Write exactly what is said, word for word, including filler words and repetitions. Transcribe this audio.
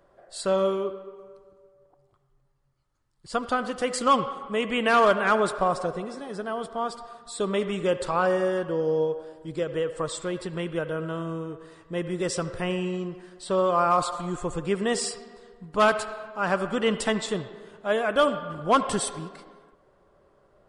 So, sometimes it takes long. Maybe now an hour's passed, I think, isn't it? Is an hour's passed? So maybe you get tired or you get a bit frustrated. Maybe, I don't know. Maybe you get some pain. So I ask for you for forgiveness. But I have a good intention. I, I don't want to speak.